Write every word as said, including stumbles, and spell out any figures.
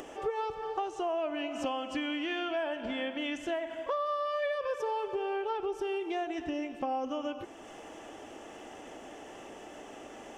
Breath a soaring song to you and hear me say, I am a songbird, I will sing anything, follow the